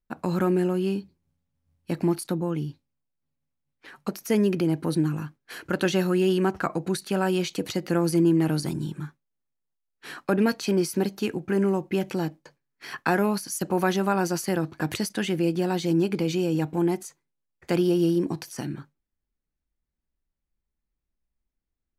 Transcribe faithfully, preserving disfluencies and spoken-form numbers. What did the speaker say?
a ohromilo ji, jak moc to bolí. Otce nikdy nepoznala, protože ho její matka opustila ještě před Róziným narozením. Od matčiny smrti uplynulo pět let a Rose se považovala za sirotka, přestože věděla, že někde žije Japonec, který je jejím otcem.